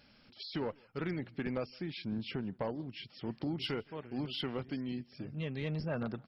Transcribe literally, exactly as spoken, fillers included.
все, рынок перенасыщен, ничего не получится. Вот лучше, лучше в это не идти. Не, ну я не знаю, надо